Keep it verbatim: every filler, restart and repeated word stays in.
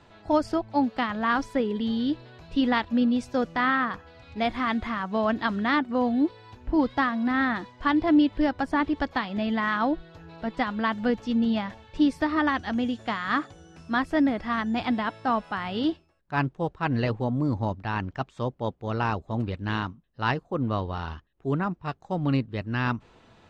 โฆษกองค์การลาวเสรีที่รัฐมินนิโซตาและทานถาวรอำนาจวงศ์ผู้ต่างหน้าพันธมิตรเพื่อประชาธิปไตยในลาวประจำรัฐเวอร์จิเนียที่สหรัฐอเมริกามาเสนอทานในอันดับต่อไปการพัวพันและหัวมือหอบด้านกับสปป.ลาวของเวียดนามหลายคนว่าว่าผู้นำพรรคคอมมิวนิสต์เวียดนาม